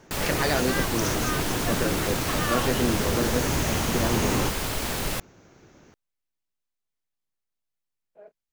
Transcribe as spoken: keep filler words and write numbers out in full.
اخر حاجه عمليه الكورونا الفتره اللي فاتت، انا شايف ان الموضوع ده كتير قوي.